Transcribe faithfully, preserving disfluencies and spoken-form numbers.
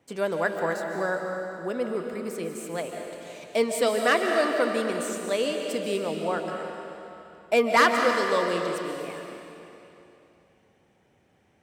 to join the workforce were women who were previously enslaved. And so imagine going from being enslaved to being a worker. And that's where the low wages began.